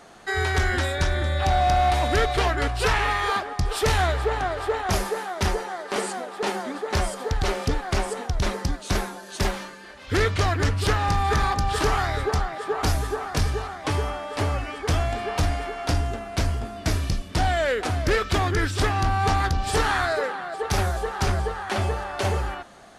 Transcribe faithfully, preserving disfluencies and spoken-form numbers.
Oh, here comes the champ, champ, champ, champ, champ. Here comes the champ, champ. Hey, here comes the champ, champ.